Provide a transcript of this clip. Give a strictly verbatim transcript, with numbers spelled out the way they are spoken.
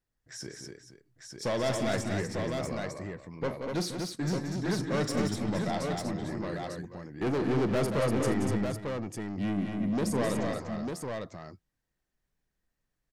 So that's nice to hear. So that's nice to hear from them. But just, just, this hurts me just from a basketball point of view. You're the, you're the best player on the team. You're the best player on the team. You, you missed a lot of time. You missed a lot of time.